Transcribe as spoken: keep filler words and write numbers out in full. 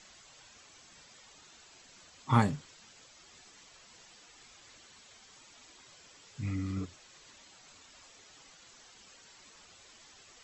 はい。うーん。